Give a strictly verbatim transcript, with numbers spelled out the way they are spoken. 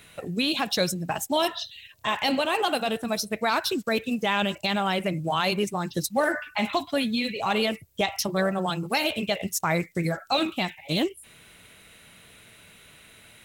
We have chosen the best launch. Uh, and what I love about it so much is that we're actually breaking down and analyzing why these launches work. And hopefully you, the audience, get to learn along the way and get inspired for your own campaigns.